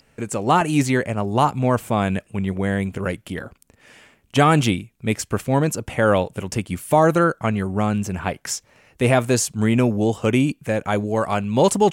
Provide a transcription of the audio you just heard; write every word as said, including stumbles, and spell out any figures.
but it's a lot easier and a lot more fun when you're wearing the right gear. Janji makes performance apparel that'll take you farther on your runs and hikes. They have this merino wool hoodie that I wore on multiple